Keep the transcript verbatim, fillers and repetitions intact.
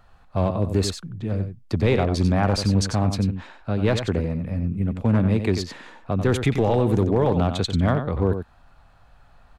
uh, of this uh, debate. I was in Madison, Wisconsin uh, yesterday, and, and you know, point I make is uh, there's people all over the world, not just America, who are